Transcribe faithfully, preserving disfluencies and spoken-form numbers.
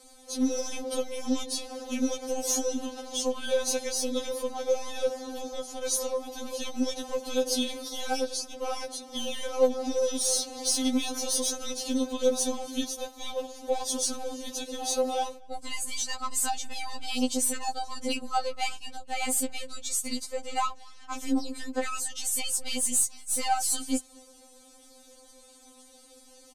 Sicuramente minuti, in mezzo al fumo, sono le ase che sono le forme variate, per fare estremamente di fiamme di portazioni chiare, di baggi, di augurs, si immensa sociedade que não podemos ser ouvidos da Câmara, possam ser ouvidos aqui no Senado. O presidente da Comissão de Meio Ambiente, senador Rodrigo Hollenberg, do P S B do Distrito Federal, afirmou que um prazo de seis meses será suficiente.